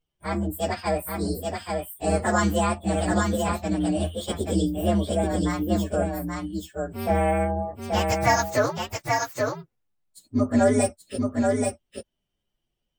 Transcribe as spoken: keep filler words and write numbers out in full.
أعمل سباحة بس سباحة بس طبعا دي عادة طبعا دي عادة أنا كان في شكل الالتزام وكده ما عنديش خالص ما عنديش خالص يعني أنت بتعرف تعوم؟ يعني أنت بتعرف تعوم؟ ممكن أقول لك ممكن أقول لك